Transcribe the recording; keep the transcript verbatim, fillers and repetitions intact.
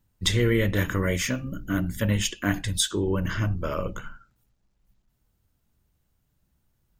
Interior decoration and finished acting school in Hamburg.